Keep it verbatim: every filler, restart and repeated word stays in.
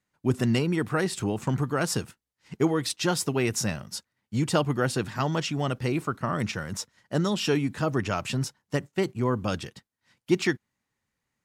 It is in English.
with the Name Your Price tool from Progressive. It works just the way it sounds. You tell Progressive how much you want to pay for car insurance, and they'll show you coverage options that fit your budget. Get your